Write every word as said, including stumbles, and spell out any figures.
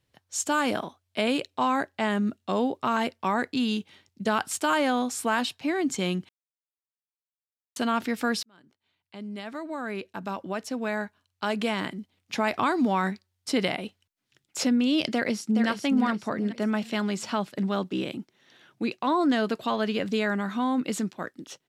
Style, A R M O I R E dot style slash parenting. Send off your first month and never worry about what to wear again. Try Armoire today. To me, there is there nothing is more important than my family's health and well-being. We all know the quality of the air in our home is important.